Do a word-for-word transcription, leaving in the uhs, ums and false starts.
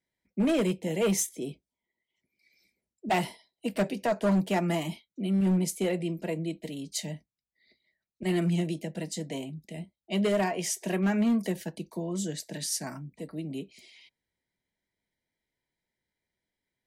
meriteresti. Beh, è capitato anche a me nel mio mestiere di imprenditrice, nella mia vita precedente, ed era estremamente faticoso e stressante, quindi